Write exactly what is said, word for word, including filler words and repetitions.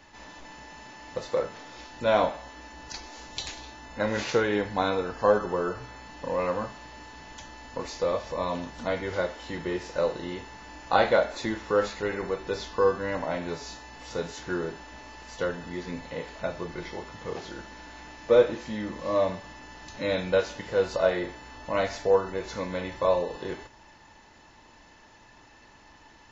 That's fine. Now, I'm going to show you my other hardware or whatever, or stuff. Um, I do have Cubase L E. I got too frustrated with this program. I just said screw it. Started using Apple Visual Composer. But if you, um, and that's because I, when I exported it to a MIDI file, it